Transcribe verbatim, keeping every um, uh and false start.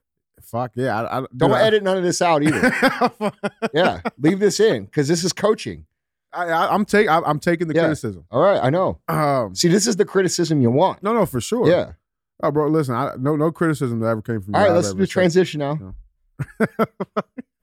Fuck yeah. I, I, Don't I, edit none of this out either. Yeah. Leave this in because this is coaching. I, I, I'm, take, I, I'm taking the yeah. criticism. All right. I know. Um, See, this is the criticism you want. No, no, for sure. Yeah. Oh, bro, listen, I, no no criticism that ever came from you. All right, let's do the transition now. You know?